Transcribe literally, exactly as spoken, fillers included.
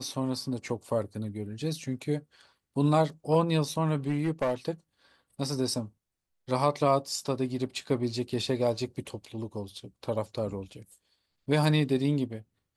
sonrasında çok farkını göreceğiz. Çünkü bunlar on yıl sonra büyüyüp artık nasıl desem rahat rahat stada girip çıkabilecek yaşa gelecek bir topluluk olacak, taraftar olacak. Ve hani dediğin gibi